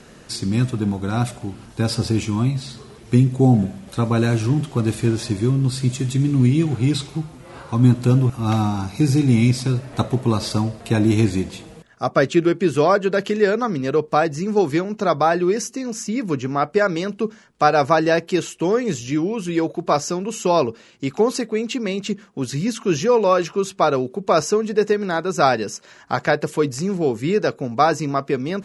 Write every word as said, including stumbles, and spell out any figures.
crescimento demográfico dessas regiões, bem como trabalhar junto com a Defesa Civil no sentido de diminuir o risco, aumentando a resiliência da população que ali reside. A partir do episódio daquele ano, a Mineropar desenvolveu um trabalho extensivo de mapeamento para avaliar questões de uso e ocupação do solo e, consequentemente, os riscos geológicos para a ocupação de determinadas áreas. A carta foi desenvolvida com base em mapeamento